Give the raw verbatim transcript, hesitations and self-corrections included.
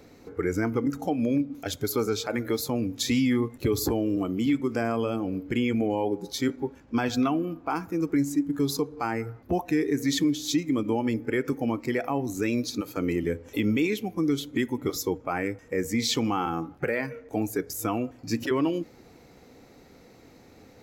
Por exemplo, é muito comum as pessoas acharem que eu sou um tio, que eu sou um amigo dela, um primo ou algo do tipo, mas não partem do princípio que eu sou pai, porque existe um estigma do homem preto como aquele ausente na família. E mesmo quando eu explico que eu sou pai, existe uma pré-concepção de que eu não